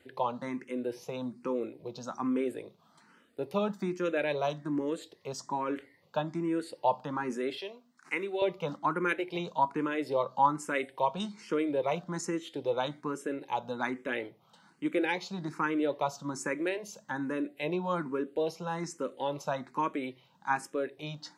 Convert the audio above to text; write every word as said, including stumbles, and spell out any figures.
content in the same tone, which is amazing. The third feature that I like the most is called continuous optimization. AnyWord can automatically optimize your on-site copy, showing the right message to the right person at the right time. You can actually define your customer segments, and then AnyWord will personalize the on-site copy as per each